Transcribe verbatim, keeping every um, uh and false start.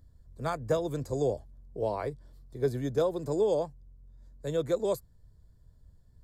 Do not delve into law. Why? Because if you delve into law, then you'll get lost.